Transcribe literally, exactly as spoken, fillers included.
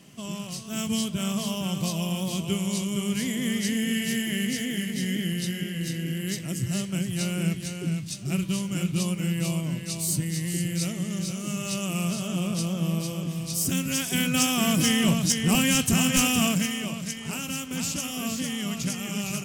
نبود آقا دوری از همه مردم دنیا سیرا سر الهی و لایت الهی و حرم شاهی و کرم